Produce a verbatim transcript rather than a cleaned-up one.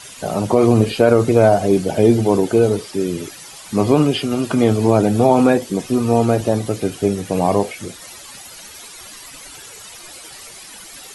انقذه من الشارع وكده هيبقى هيكبر وكده، بس ما اظنش انه ممكن يعملوها لان هو مات، المفروض ان هو مات يعني في آخر الفيلم، فمعرفش بقى.